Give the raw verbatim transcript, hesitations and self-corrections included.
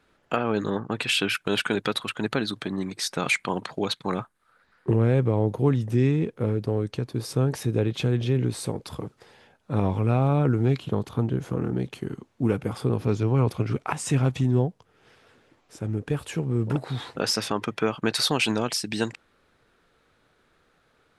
Ah ouais, non, ok, je, je, connais je connais pas trop, je connais pas les openings, et cetera. Je suis pas un pro à ce point-là. Ouais, bah en gros, l'idée euh, dans le quatre cinq, c'est d'aller challenger le centre. Alors là, le mec, il est en train de. Enfin, le mec euh, ou la personne en face de moi, il est en train de jouer assez rapidement. Ça me perturbe beaucoup. Ah, ça fait un peu peur. Mais de toute façon, en général, c'est bien.